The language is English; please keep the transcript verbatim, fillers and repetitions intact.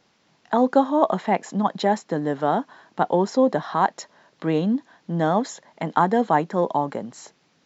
alcohol affects not just the liver but also the heart brain nerves and other vital organs